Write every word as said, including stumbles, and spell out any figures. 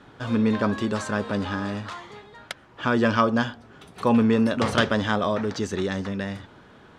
mình miền cầm thi đo sai bành hai hai dạng hai na còn mình miền đo sai bành hai là đôi chia sẻ ai chẳng đây